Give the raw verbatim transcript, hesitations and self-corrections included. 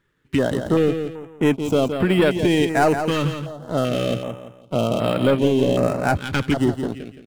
Yeah, so it's a pretty, I'd say, alpha uh, uh, level uh, application.